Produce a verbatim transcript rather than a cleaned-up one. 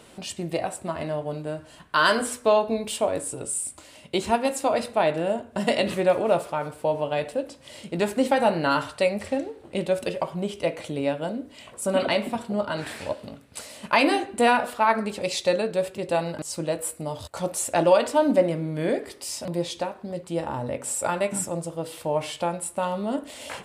Dann spielen wir erstmal eine Runde Unspoken Choices. Ich habe jetzt für euch beide Entweder-oder-Fragen vorbereitet. Ihr dürft nicht weiter nachdenken, ihr dürft euch auch nicht erklären, sondern einfach nur antworten. Eine der Fragen, die ich euch stelle, dürft ihr dann zuletzt noch kurz erläutern, wenn ihr mögt. Und wir starten mit dir, Alex. Alex, unsere Vorstandsdame.